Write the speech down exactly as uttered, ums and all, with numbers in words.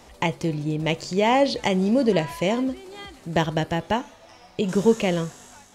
Atelier maquillage, animaux de la ferme, barbe à papa et gros câlin.